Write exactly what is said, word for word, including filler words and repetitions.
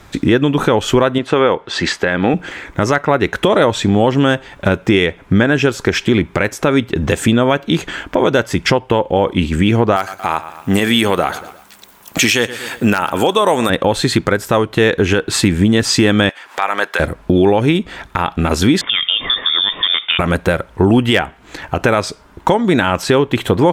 jednoduchého súradnicového systému, na základe ktorého si môžeme tie manažerské štýly predstaviť, definovať ich, povedať si čo to o ich výhodách a nevýhodách. Čiže na vodorovnej osi si predstavte, že si vyniesieme parameter úlohy a na zvysk parameter ľudia. A teraz kombináciou týchto dvoch